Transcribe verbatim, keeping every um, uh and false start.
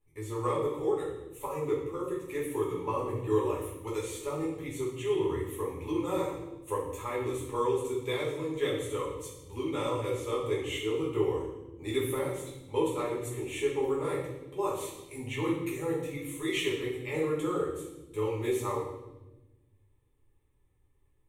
is around the corner. Find the perfect gift for the mom in your life with a stunning piece of jewelry from Blue Nile. From timeless pearls to dazzling gemstones, Blue Nile has something she'll adore. Need it fast? Most items can ship overnight. Plus, enjoy guaranteed free shipping and returns. Don't miss out.